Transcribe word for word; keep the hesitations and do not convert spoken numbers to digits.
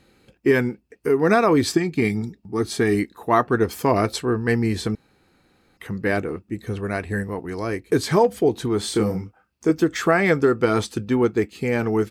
And we're not always thinking, let's say, cooperative thoughts, or maybe some combative because we're not hearing what we like. It's helpful to assume that they're trying their best to do what they can with